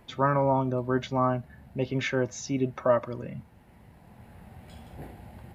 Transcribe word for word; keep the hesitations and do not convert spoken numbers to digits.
Just run it along the ridge line, making sure it's seated properly.